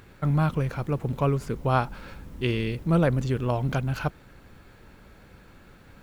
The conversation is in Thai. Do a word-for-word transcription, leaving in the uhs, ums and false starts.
มากเลยครับแล้วผมก็รู้สึกว่าเอเมื่อไหร่มันจะหยุดร้องกันนะครับ